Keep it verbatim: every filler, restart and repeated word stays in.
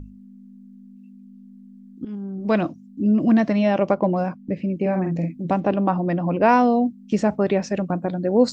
Mm, Bueno, una tenida de ropa cómoda, definitivamente. Un pantalón más o menos holgado, quizás podría ser un pantalón de buzo.